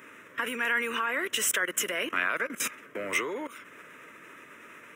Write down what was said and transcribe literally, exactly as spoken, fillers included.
Have you met our new hire? Just started today. I haven't. Bonjour.